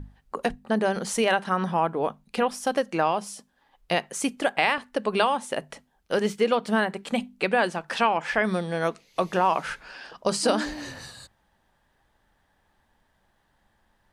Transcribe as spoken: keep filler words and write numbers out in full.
Går, öppnar dörren och ser att han har då krossat ett glas. Eh, sitter och äter på glaset. Och det, det låter som att han äter knäckebröd. Så han krasar i munnen och, och glas. Och så...